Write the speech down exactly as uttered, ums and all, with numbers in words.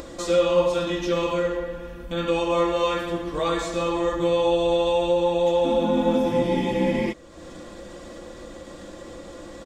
ourselves and each other, and all our life to Christ our God.